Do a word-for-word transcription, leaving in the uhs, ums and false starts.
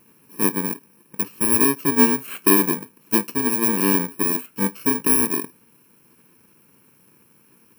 President Asada today stated he can have a name for his future daughter.